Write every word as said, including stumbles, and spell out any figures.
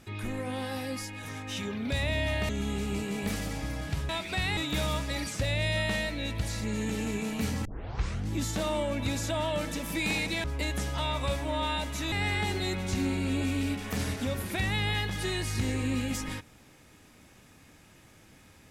Christ, humanity, amid your insanity. You sold your soul to feed you. It's au revoir to humanity. Your fantasies.